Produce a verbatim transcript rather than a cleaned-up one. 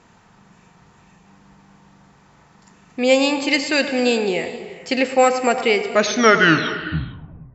Меня не интересует мнение. Телефон смотреть. Пошли нарежу.